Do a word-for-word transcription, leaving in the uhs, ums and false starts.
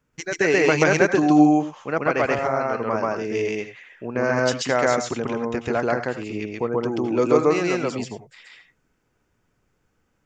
Imagínate, imagínate tú una pareja normal, de una chica supremamente flaca que pone tú, los dos miden lo mismo.